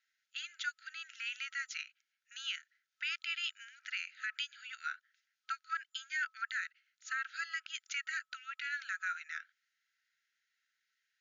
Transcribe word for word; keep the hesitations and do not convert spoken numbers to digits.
ᱤᱧ ᱡᱚᱠᱷᱚᱱᱤᱧ ᱞᱟᱹᱭ ᱞᱮᱫᱟ ᱡᱮ ᱱᱤᱭᱟᱹ ᱯᱮ ᱴᱤᱲᱤᱡ ᱢᱩᱫᱽᱨᱮ ᱦᱟᱹᱴᱤᱧ ᱦᱩᱭᱩᱜᱼᱟ, ᱛᱚᱠᱷᱚᱱ ᱤᱧᱟᱹᱜ ᱚᱨᱰᱟᱨ ᱥᱟᱨᱵᱷᱟᱨ ᱞᱟᱹᱜᱤᱫ ᱪᱮᱫᱟᱜ ᱛᱩᱨᱩᱭ ᱴᱟᱲᱟᱝ ᱞᱟᱜᱟᱣ ᱮᱱᱟ?